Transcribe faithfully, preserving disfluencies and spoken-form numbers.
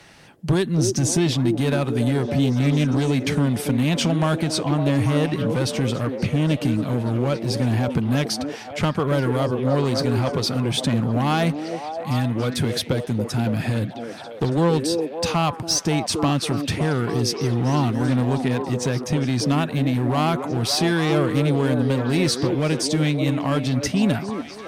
Britain's decision to get out of the European Union really turned financial markets on their head. Investors are panicking over what is going to happen next. Trumpet writer Robert Morley is going to help us understand why and what to expect in the time ahead. The world's top state sponsor of terror is Iran. We're going to look at its activities not in Iraq or Syria or anywhere in the Middle East, but what it's doing in Argentina.